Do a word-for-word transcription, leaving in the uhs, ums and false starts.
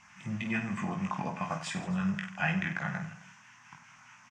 In denen wurden Kooperationen eingegangen.